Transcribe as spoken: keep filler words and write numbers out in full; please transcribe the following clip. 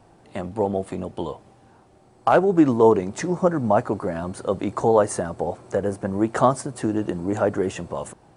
and bromophenol blue. I will be loading two hundred micrograms of E. coli sample that has been reconstituted in rehydration buffer.